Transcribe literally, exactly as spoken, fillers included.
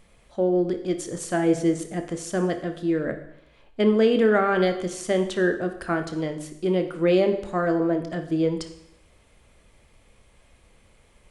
hold its assizes at the summit of Europe, and later on at the center of continents in a grand parliament event